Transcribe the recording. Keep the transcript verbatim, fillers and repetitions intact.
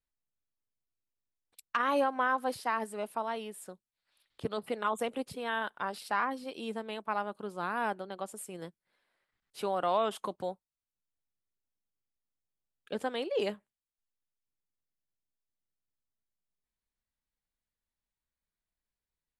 Ai, eu amava Charles, eu ia falar isso. Que no final sempre tinha a charge e também a palavra cruzada, um negócio assim, né? Tinha um horóscopo. Eu também lia.